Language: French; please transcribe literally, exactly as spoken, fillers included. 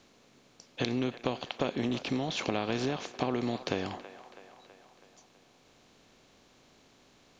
Elle ne porte pas uniquement sur la réserve parlementaire.